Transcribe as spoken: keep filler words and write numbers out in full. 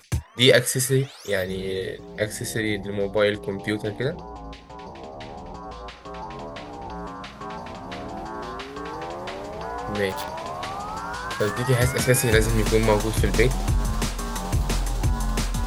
دي اكسسوري، يعني اكسسوري للموبايل كمبيوتر كده. ماشي. طب دي جهاز اساسي لازم يكون موجود في البيت؟